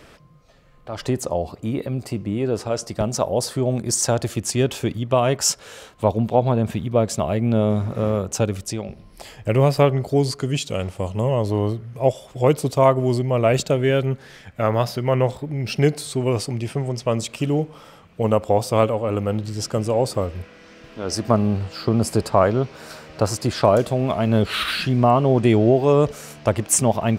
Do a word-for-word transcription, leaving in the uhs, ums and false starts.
Da steht es auch, E M T B, das heißt, die ganze Ausführung ist zertifiziert für E-Bikes. Warum braucht man denn für E-Bikes eine eigene äh, Zertifizierung? Ja, du hast halt ein großes Gewicht einfach, ne? Also auch heutzutage, wo sie immer leichter werden, ähm, hast du immer noch einen Schnitt, sowas um die fünfundzwanzig Kilo. Und da brauchst du halt auch Elemente, die das Ganze aushalten. Ja, da sieht man ein schönes Detail. Das ist die Schaltung, eine Shimano Deore. Da gibt es noch ein